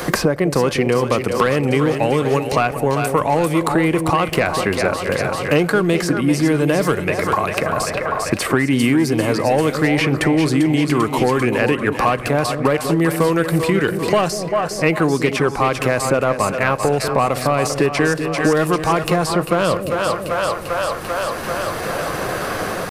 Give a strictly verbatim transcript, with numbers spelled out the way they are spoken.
Quick second to let you know about the brand new all-in-one platform for all of you creative podcasters out there. Anchor makes it easier than ever to make a podcast. It's free to use and has all the creation tools you need to record and edit your podcast right from your phone or computer. Plus, Anchor will get your podcast set up on Apple, Spotify, Stitcher, wherever podcasts are found.